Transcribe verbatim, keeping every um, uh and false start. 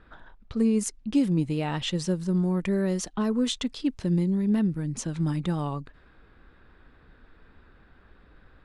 Please give me the ashes of the mortar, as I wish to keep them in remembrance of my dog.